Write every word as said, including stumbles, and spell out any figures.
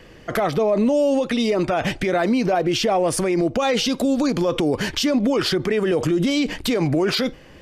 Каждого нового клиента пирамида обещала своему пайщику выплату. Чем больше привлек людей, тем больше...